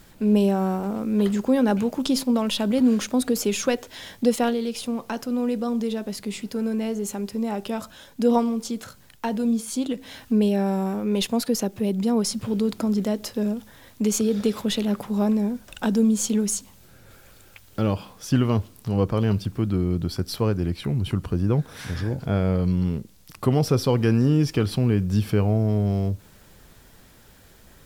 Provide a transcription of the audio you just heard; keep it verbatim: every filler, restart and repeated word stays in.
Mais, euh, mais du coup, il y en a beaucoup qui sont dans le Chablais, donc je pense que c'est chouette de faire l'élection à Thonon-les-Bains, déjà parce que je suis thononaise et ça me tenait à cœur de rendre mon titre à domicile. Mais, euh, mais je pense que ça peut être bien aussi pour d'autres candidates euh, d'essayer de décrocher la couronne euh, à domicile aussi. Alors, Sylvain, on va parler un petit peu de, de cette soirée d'élection, Monsieur le Président. Bonjour. Euh, comment ça s'organise ? Quels sont les différents